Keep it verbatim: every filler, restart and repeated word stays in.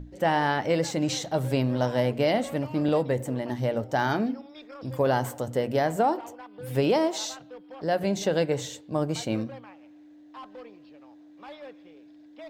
את האלה שנשאבים לרגש ונותנים לו בעצם לנהל אותם עם כל האסטרטגיה הזאת, ויש להבין שרגש מרגישים.